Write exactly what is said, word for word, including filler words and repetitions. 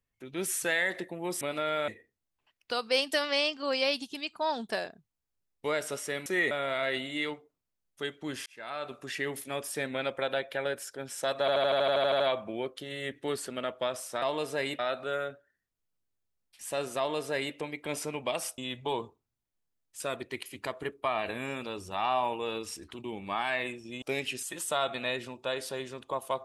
Tudo certo com você, mano? Tô bem também, Gu. E aí, o que que me conta? Pô, essa semana aí eu fui puxado, puxei o final de semana pra dar aquela descansada boa que, pô, semana passada, aulas aí, nada, essas aulas aí estão me cansando bastante. E, pô, sabe, ter que ficar preparando as aulas e tudo mais. E, você sabe, né, juntar isso aí junto com a faculdade.